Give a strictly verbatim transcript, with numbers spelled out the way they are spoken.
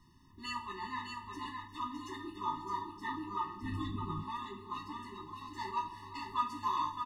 เร็วกว่านั้นอ่ะเร็วกว่านั้นอ่ะทำให้ฉันผิดหวังด้วยฉันผิดหวังฉันก็ยอมรับได้ผิดหวังฉันจะยอมเข้าใจว่าไอ้ความฉลาด